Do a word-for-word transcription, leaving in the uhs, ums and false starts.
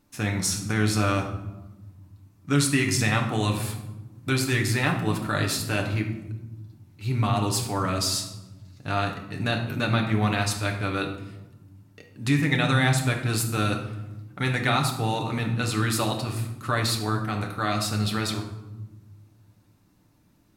things. There's a there's the example of there's the example of Christ that he he models for us, uh, and that that might be one aspect of it. Do you think another aspect is the I mean the gospel? I mean, as a result of Christ's work on the cross and his resurrection.